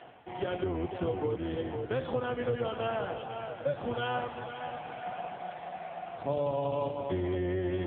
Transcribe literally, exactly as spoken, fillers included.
یالو صبوری بخونم اینو یا نه؟ بخونم خوابی